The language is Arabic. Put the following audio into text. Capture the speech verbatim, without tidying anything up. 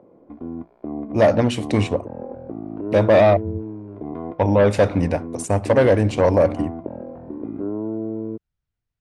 لا ده ما شفتوش بقى. ده بقى والله فاتني ده، بس هتفرج عليه ان شاء الله اكيد.